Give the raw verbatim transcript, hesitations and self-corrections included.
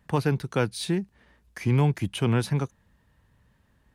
퍼센트까지 귀농 귀촌을 생각